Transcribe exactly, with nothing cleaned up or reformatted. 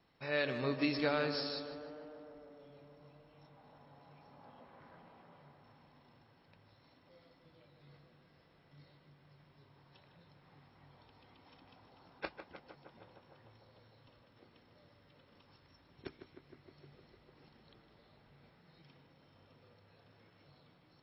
ahead and move these guys.